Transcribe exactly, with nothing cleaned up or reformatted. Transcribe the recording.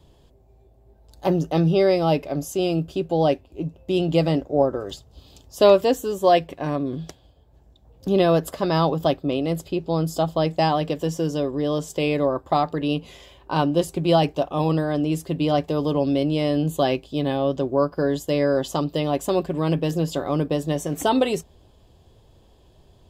I'm, I'm hearing, like, I'm seeing people, like, being given orders. So if this is, like, um, you know, it's come out with, like, maintenance people and stuff like that. Like, if this is a real estate or a property, um, this could be, like, the owner, and these could be, like, their little minions, like, you know, the workers there or something. Like, someone could run a business or own a business, and somebody's